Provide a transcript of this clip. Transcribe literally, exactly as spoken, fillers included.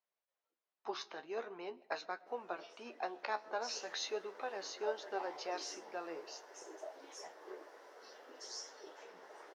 Posteriorment es va convertir en cap de la secció d'operacions de l'Exèrcit de l'Est.